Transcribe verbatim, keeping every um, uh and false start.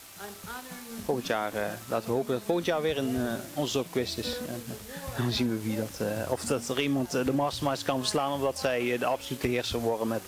Volgend jaar, uh, laten we hopen dat volgend jaar weer een uh, onze Zopquiz is. En uh, dan zien we wie dat, uh, of dat er iemand uh, de Masterminds kan verslaan, omdat zij uh, de absolute heerser worden met